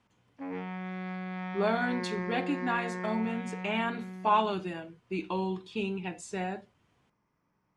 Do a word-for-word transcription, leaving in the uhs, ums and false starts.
Learn to recognize omens and follow them, the old king had said.